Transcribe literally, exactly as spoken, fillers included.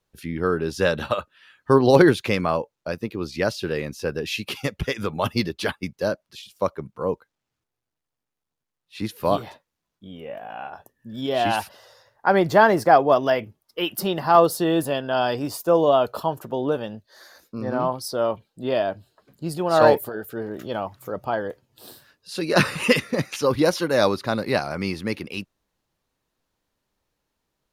if you heard, is that uh, her lawyers came out, I think it was yesterday, and said that she can't pay the money to Johnny Depp. She's fucking broke. She's fucked. Yeah. Yeah. She's... I mean, Johnny's got what, like eighteen houses, and uh, he's still uh, comfortable living, you mm-hmm. know? So, yeah, he's doing all so, right for, for, you know, for a pirate. So, yeah. so yesterday I was kind of, yeah, I mean, he's making eight.